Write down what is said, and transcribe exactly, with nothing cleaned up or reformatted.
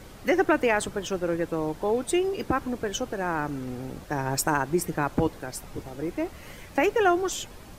Δεν θα πλατιάσω περισσότερο για το coaching, υπάρχουν περισσότερα τα, στα αντίστοιχα podcast που θα βρείτε. Θα ήθελα όμως